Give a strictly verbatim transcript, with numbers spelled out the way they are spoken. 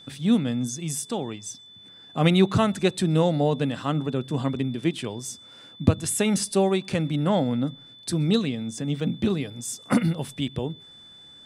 of humans is stories. I mean, you can't get to know more than one hundred or two hundred individuals, but the same story can be known to millions and even billions of people.